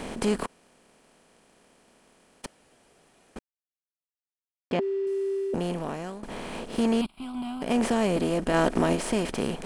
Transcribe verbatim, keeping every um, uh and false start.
Du coup, meanwhile, he need feel no anxiety about my safety.